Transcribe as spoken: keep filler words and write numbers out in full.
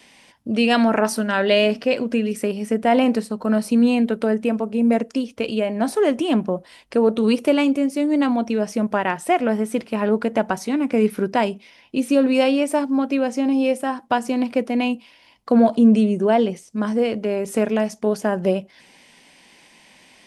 digamos, razonable es que utilicéis ese talento, esos conocimientos, todo el tiempo que invertiste y eh, no solo el tiempo, que vos tuviste la intención y una motivación para hacerlo, es decir, que es algo que te apasiona, que disfrutáis. Y si olvidáis esas motivaciones y esas pasiones que tenéis como individuales, más de, de ser la esposa de